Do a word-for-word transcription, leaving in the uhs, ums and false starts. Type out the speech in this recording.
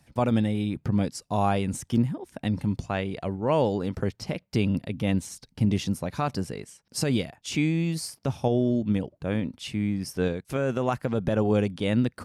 Vitamin E promotes eye and skin health and can play a role in protecting against conditions like heart disease. So yeah, choose the whole milk. Don't choose the, for the lack of a better word again, the